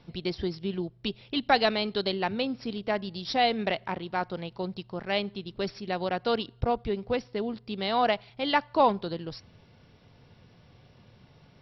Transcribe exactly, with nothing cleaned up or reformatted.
dei suoi sviluppi, il pagamento della mensilità di dicembre, arrivato nei conti correnti di questi lavoratori proprio in queste ultime ore, e l'acconto dello Stato